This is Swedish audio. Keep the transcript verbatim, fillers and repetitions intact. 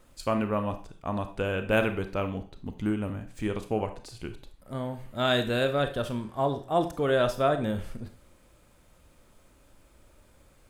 Så vann ju bland annat, annat derbyt där mot, mot Luleå med fyra två vart till slut. Ja, nej, det verkar som all, allt går deras väg nu.